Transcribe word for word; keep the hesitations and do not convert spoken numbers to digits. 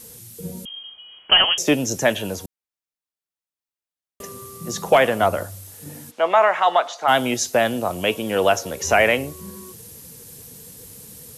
Students' attention is is quite another. No matter how much time you spend on making your lesson exciting,